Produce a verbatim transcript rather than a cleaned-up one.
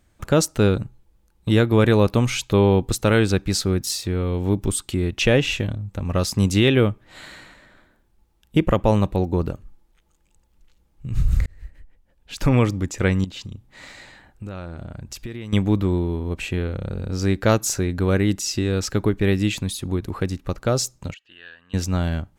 подкаста я говорил о том, что постараюсь записывать выпуски чаще, там раз в неделю, и пропал на полгода. Что может быть ироничней? Да, теперь я не буду вообще заикаться и говорить, с какой периодичностью будет выходить подкаст, потому что я не знаю,